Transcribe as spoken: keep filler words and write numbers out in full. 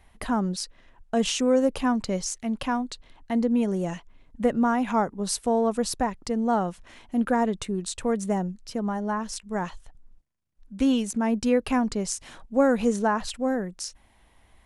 comes, assure the Countess and Count and Emilia that my heart was full of respect and love and gratitude towards them till my last breath. These, my dear Countess, were his last words.